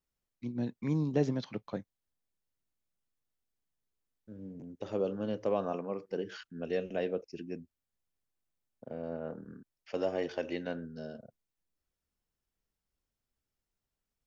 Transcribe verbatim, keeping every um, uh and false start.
مين مين لازم يدخل القائمة؟ مم، منتخب ألمانيا طبعا على مر التاريخ مليان لعيبة كتير جدا. آم، فده هيخلينا ن-